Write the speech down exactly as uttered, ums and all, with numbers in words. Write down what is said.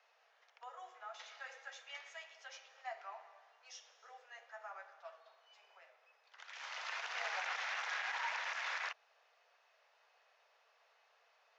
Bo równość to jest coś więcej i coś innego niż równy kawałek tortu. Dziękuję.